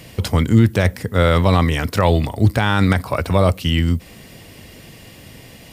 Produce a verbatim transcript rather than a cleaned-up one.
otthon ültek valamilyen trauma után, meghalt valakiük,